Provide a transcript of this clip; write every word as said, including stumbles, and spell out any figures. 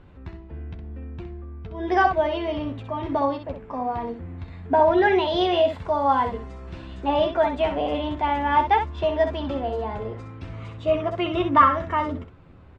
ముందుగా పొయ్యి వెలిగించుకొని బౌల్ పెట్టుకోవాలి. బౌల్లో నెయ్యి వేసుకోవాలి. నెయ్యి కొంచెం వేడిన తర్వాత శనగపిండి వేయాలి. శనగపిండిని బాగా కలుపు